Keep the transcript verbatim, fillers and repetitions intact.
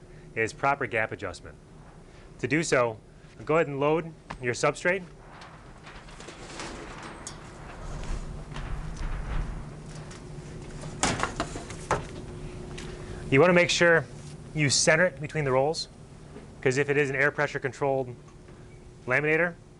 is proper gap adjustment. To do so, go ahead and load your substrate. You want to make sure you center it between the rolls, because if it is an air pressure controlled laminator,